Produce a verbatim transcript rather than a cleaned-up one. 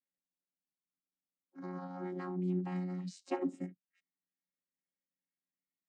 哦，那我明白了，是这样子。